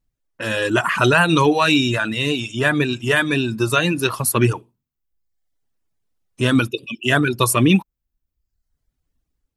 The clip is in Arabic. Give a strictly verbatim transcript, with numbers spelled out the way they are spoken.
آه لا، حلها ان هو ي- يعني ايه، يعمل يعمل ديزاينز خاصه بيه هو. يعمل تص- يعمل تصاميم.